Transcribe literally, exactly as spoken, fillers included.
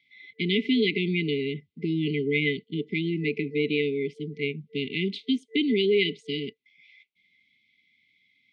And I feel like I'm going to go on a rant. I'll probably make a video or something. But I've just been really upset.